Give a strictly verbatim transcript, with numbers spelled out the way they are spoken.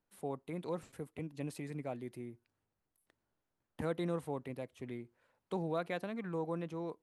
Fourteen और fifteen general series निकाली थी, थर्टीन और फोर्टीन एक्चुअली। तो हुआ क्या था ना कि लोगों ने जो